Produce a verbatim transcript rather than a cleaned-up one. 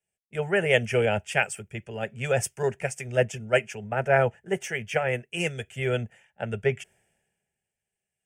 You'll really enjoy our chats with people like U S broadcasting legend Rachel Maddow, literary giant Ian McEwan, and the big